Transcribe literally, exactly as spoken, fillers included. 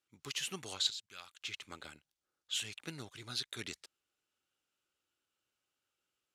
بہٕ چھُس نہٕ باسس بیٛاکھ چِٹھۍ منٛگان. سُہ ہیٚکہِ مےٚ نوکری منٛزٕ کٔڑِتھ.